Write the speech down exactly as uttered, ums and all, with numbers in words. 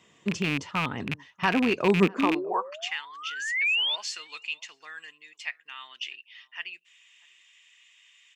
quarantine time, how do we overcome work challenges if we're also looking to learn a new technology? How do you